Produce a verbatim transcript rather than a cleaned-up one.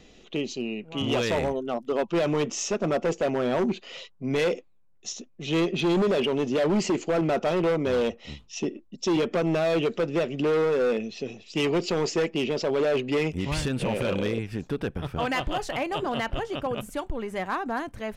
Écoutez, c'est... Puis hier soir, on a droppé à moins dix-sept, un matin c'était à moins onze, mais j'ai, j'ai aimé la journée d'hier. Oui, c'est froid le matin, là, mais c'est, il n'y a pas de neige, il n'y a pas de verglas, euh, les routes sont secs, les gens, ça voyage bien. Les piscines euh, sont fermées, c'est, tout est parfait. On approche, hey non, mais on approche des conditions pour les érables, hein, très,